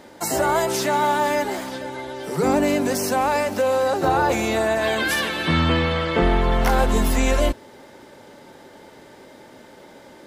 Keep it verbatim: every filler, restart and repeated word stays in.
Sunshine, running beside the lions. I've been feeling